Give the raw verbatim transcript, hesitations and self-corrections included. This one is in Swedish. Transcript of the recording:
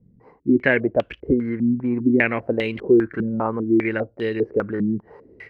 vi är ett arbetarparti, vi vill, vill gärna ha förlängd sjuklön och vi vill att det ska bli